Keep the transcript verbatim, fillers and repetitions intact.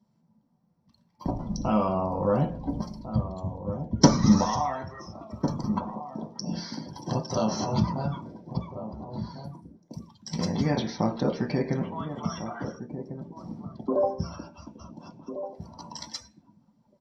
All right. All right. Mark. Mark. What the fuck, man? What the fuck, man? Yeah, you guys are fucked up for kicking him. You guys are fucked up for kicking him.